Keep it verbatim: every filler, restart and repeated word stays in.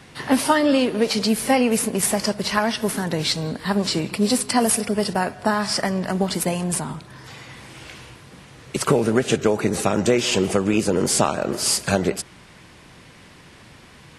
And finally, Richard, you fairly recently set up a charitable foundation, haven't you? Can you just tell us a little bit about that and, and what its aims are? It's called the Richard Dawkins Foundation for Reason and Science, and it's